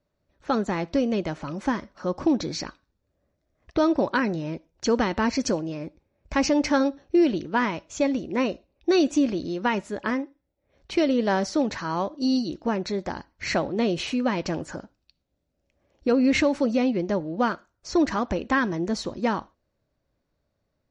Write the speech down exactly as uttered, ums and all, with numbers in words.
放在对内的防范和控制上。端拱二年九百八十九年，他声称欲里外先里内，内既里外自安，确立了宋朝一以贯之的守内虚外政策。由于收复燕云的无望，宋朝北大门的索要